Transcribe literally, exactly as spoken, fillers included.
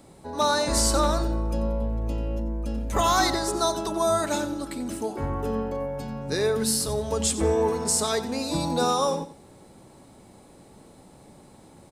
My son, pride is not the word I'm looking for. There is so much more inside me now.